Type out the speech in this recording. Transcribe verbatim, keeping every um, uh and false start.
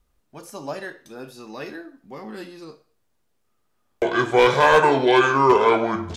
What's the lighter? There's a lighter? Why would I use a... If I had a lighter, I would